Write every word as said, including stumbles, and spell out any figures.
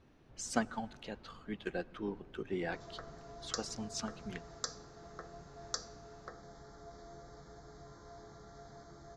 cinquante-quatre rue de la Tour d'Oléac, soixante-cinq mille.